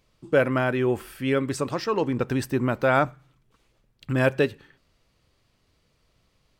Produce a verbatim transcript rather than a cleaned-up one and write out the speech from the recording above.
Super Mario film viszont hasonló, mint a Twisted Metal, mert egy